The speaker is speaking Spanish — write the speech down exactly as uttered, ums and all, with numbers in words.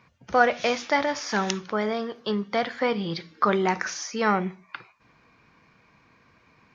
Por esta razón pueden interferir con la acción